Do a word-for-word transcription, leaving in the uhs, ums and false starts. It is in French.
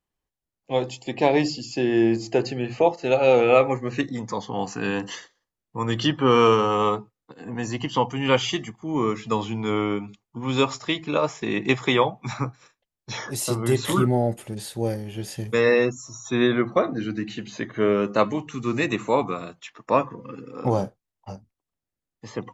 Ouais, tu te fais carry si c'est si ta team est forte et là, euh, là moi je me fais int en ce moment. C'est mon équipe, euh, mes équipes sont un peu nulles à chier. Du coup, euh, je suis dans une euh, loser streak là, c'est effrayant. Et Ça c'est me saoule. déprimant en plus, ouais, je sais. Mais c'est c'est le problème des jeux d'équipe, c'est que t'as beau tout donner, des fois, bah tu peux pas quoi. Euh, Ouais. Ouais. et c'est